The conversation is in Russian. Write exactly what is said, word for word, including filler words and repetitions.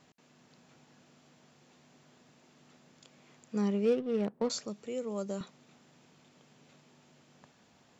Норвегия, Осло, природа.